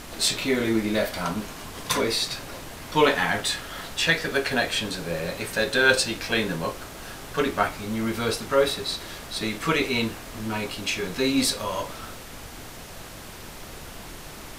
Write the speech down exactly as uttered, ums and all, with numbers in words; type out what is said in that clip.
securely with your left hand, twist, pull it out, check that the connections are there. If they're dirty, clean them up, put it back in, you reverse the process. So you put it in, making sure these are